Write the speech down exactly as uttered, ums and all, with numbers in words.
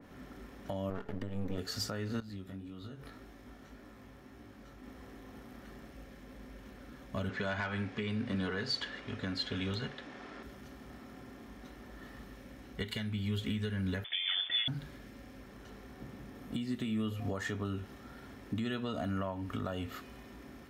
or during the exercises you can use it, or if you are having pain in your wrist you can still use it. It can be used either in left hand. Easy to use, washable, durable and long life.